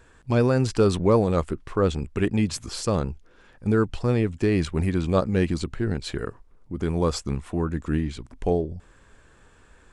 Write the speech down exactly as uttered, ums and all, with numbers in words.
My lens does well enough at present, but it needs the sun, and there are plenty of days when he does not make his appearance here, within less than four degrees of the pole.